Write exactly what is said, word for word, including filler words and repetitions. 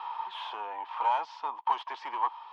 Em França, depois de ter sido evacuado.